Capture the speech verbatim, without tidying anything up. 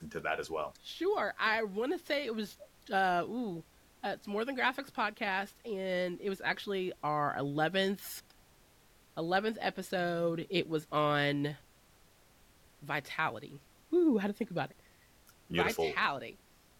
to that as well. Sure. I want to say it was, uh, ooh, uh, it's More Than Graphics podcast, and it was actually our eleventh, eleventh episode. It was on Vitality. Ooh, how to think about it. Beautiful. Vitality.